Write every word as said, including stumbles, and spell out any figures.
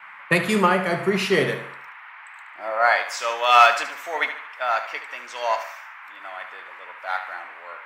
Thank you, Mike. I appreciate it. All right. So uh, just before we uh, kick things off, you know, I did a little background work.